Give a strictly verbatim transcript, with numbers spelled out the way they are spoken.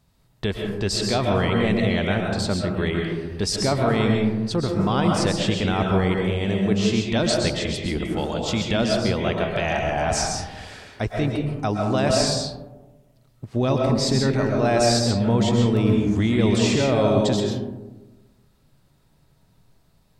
D- discovering, and Anna to some degree, discovering sort of mindset she can operate in, in which she does think she's beautiful and she does feel like a badass. I think a less well-considered, a less emotionally real show just